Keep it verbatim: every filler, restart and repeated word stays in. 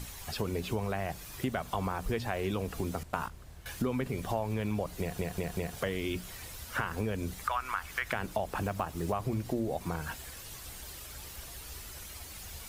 ชนในช่วงแรกที่แบบเอามาเพื่อใช้ลงทุนต่างๆรวมไปถึงพอเงินหมดเนี่ยเนี่ยเนี่ยเนี่ยไปหาเงินก้อนใหม่ด้วยการออกพันธบัตรหรือว่าหุ้นกู้ออกมา